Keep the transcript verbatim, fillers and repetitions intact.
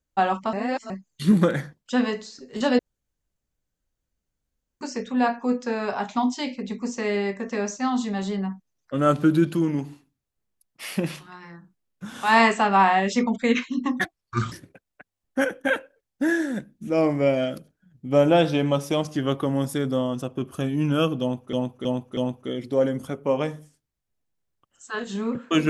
Alors, parfait. Ouais. J'avais, j'avais, c'est toute la côte euh, atlantique. Du coup, c'est côté océan, j'imagine. On a un peu de tout, nous. Ouais. Ouais, ça va, j'ai compris. Non, ben, ben là, j'ai ma séance qui va commencer dans à peu près une heure, donc, donc, donc, donc, euh, je dois aller me préparer. Ça joue.